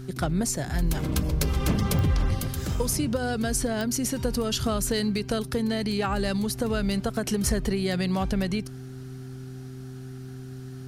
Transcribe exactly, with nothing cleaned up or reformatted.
مساء. أصيب مساء أمس ستة أشخاص بطلق ناري على مستوى منطقة المساترية من معتمدي